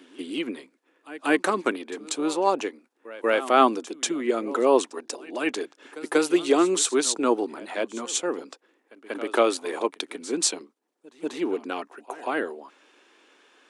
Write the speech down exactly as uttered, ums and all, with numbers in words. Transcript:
evening, I accompanied him to his lodging, where I found that the two young girls were delighted because the young Swiss nobleman had no servant, and because they hoped to convince him that he would not require one.